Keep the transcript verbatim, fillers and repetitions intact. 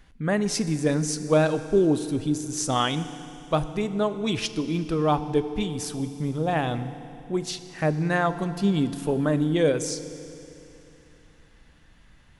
Many citizens were opposed to his design, but did not wish to interrupt the peace with Milan, which had now continued for many years.